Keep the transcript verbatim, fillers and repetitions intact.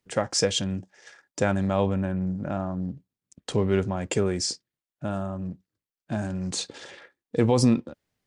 track session down in Melbourne and um, tore a bit of my Achilles. Um, and it wasn't